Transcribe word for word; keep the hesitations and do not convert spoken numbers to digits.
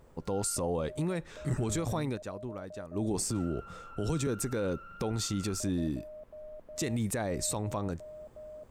我都收哎、欸，因为我觉得换一个角度来讲，如果是我，我会觉得这个东西就是建立在双方的